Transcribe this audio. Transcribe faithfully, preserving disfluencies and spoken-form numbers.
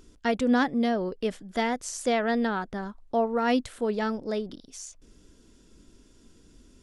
I do not know if that's serenata or right for young ladies.